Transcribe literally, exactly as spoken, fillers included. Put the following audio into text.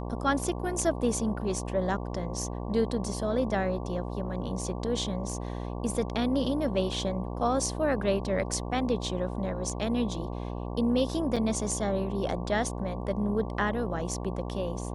A consequence of this increased reluctance due to the solidarity of human institutions is that any innovation calls for a greater expenditure of nervous energy in making the necessary readjustment than would otherwise be the case.